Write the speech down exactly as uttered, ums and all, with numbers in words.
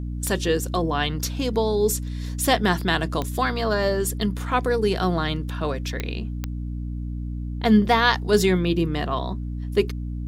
such as aligned tables, set mathematical formulas, and properly aligned poetry. And that was your meaty middle, the